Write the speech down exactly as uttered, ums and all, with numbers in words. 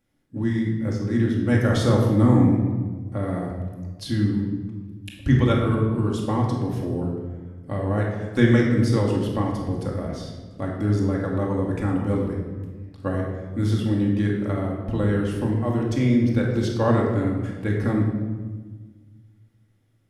we as leaders make ourselves known uh, to people that we're responsible for, uh, right? They make themselves responsible to us. Like there's like a level of accountability, right? This is when you get uh, players from other teams that discarded them, they come